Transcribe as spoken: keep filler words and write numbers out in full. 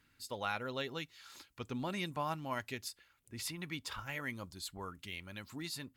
the latter lately. But the money in bond markets, they seem to be tiring of this word game. And if recent